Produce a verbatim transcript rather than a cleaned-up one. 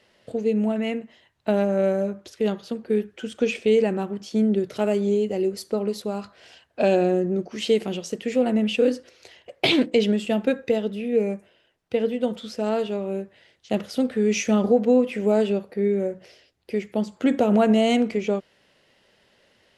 Trouver moi-même, heu, parce que j'ai l'impression que tout ce que je fais, là, ma routine de travailler, d'aller au sport le soir, heu, de me coucher, enfin, genre, c'est toujours la même chose et je me suis un peu perdue, heu, perdue dans tout ça. Genre, heu, j'ai l'impression que je suis un robot, tu vois? Genre que, heu, que je pense plus par moi-même, que genre